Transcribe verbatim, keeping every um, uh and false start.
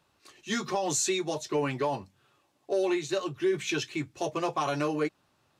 You can't see what's going on. All these little groups just keep popping up out of nowhere.